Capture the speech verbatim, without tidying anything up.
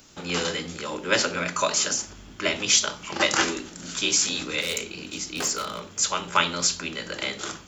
year then your the rest of your record is just blemished compared to J C where it's it's it's one final sprint at the end